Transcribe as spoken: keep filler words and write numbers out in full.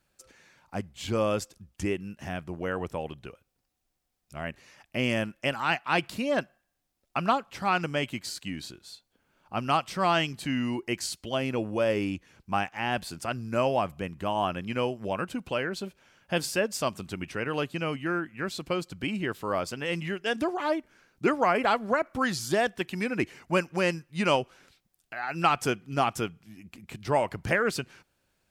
I just didn't have the wherewithal to do it. All right. And and I, I can't, I'm not trying to make excuses. I'm not trying to explain away my absence. I know I've been gone. And, you know, one or two players have, have said something to me, Trader, like, you know, you're you're supposed to be here for us. And and you're and they're right. They're right. I represent the community. When when, you know, not to not to draw a comparison,